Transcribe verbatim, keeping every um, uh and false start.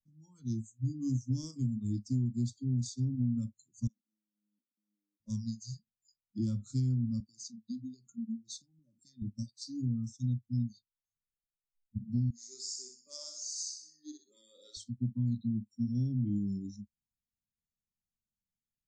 Maman, elle est venue me voir et on a été au resto ensemble une après, enfin, à midi. Et après, on a passé le début d'après-midi ensemble. Après, elle est partie euh, fin d'après-midi. Donc, je sais pas si euh, son copain était au courant, mais euh, je